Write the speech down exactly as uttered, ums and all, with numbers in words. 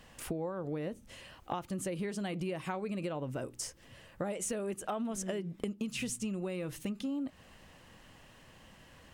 for or with often say, here's an idea, how are we going to get all the votes, right? So it's almost mm-hmm. a, an interesting way of thinking.